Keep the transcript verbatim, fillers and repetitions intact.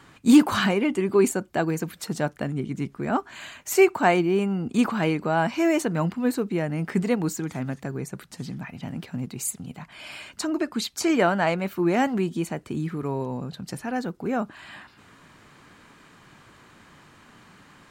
이 과일을 들고 있었다고 해서 붙여졌다는 얘기도 있고요. 수입 과일인 이 과일과 해외에서 명품을 소비하는 그들의 모습을 닮았다고 해서 붙여진 말이라는 견해도 있습니다. 천구백구십칠 년 아이엠에프 외환위기 사태 이후로 점차 사라졌고요.